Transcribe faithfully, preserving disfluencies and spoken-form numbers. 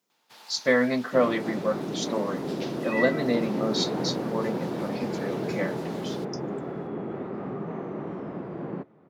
Sparing and Crowley reworked the story, eliminating most of the supporting and peripheral characters.